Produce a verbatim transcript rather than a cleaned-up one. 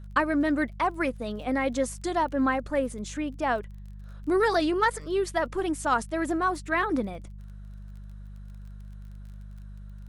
I remembered everything, and I just stood up in my place and shrieked out, "Marilla, you mustn't use that pudding sauce. There was a mouse drowned in it."